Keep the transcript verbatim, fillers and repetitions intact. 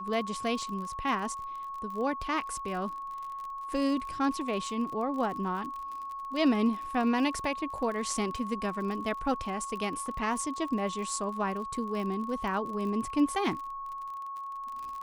legislation was passed, the war tax bill, food conservation, or whatnot, women from unexpected quarters sent to the government their protests against the passage of measures so vital to women without women's consent.